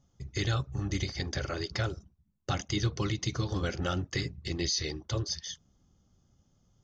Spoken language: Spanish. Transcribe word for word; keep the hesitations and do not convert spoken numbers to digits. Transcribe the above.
Era un dirigente radical, partido político gobernante en ese entonces.